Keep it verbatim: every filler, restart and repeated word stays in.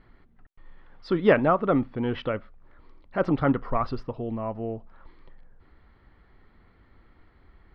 So yeah, now that I'm finished, I've had some time to process the whole novel.